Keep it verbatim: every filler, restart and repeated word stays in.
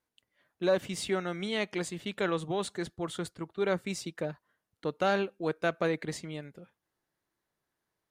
La fisionomía clasifica los bosques por su estructura física, total o etapa de crecimiento.